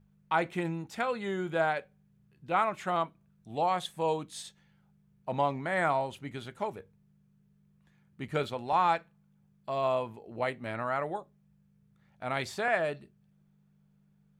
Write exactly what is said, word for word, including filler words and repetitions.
I can tell you that Donald Trump lost votes among males because of COVID, because a lot of white men are out of work. And I said,